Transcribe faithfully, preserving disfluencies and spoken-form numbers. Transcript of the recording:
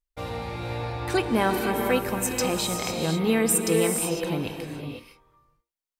Click now for a free consultation at your nearest D M K clinic.